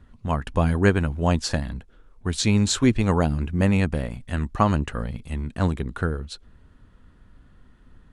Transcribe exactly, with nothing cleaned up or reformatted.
marked by a ribbon of white sand, were seen sweeping around many a bay and promontory in elegant curves.